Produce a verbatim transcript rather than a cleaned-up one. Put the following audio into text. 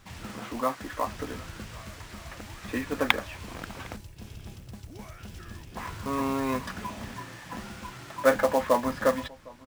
Usługa Fish Factory. Chcieliśmy tak grać. Hmm. Perka poszła błyskawicznie.